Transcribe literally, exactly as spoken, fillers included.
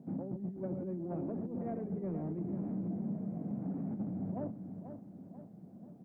O U M N A one. Let's look at it again, Army.